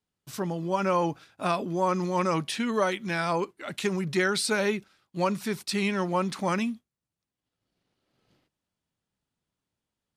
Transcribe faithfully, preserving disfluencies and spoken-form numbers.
from a one oh one, one oh two right now. Can we dare say one fifteen or one twenty?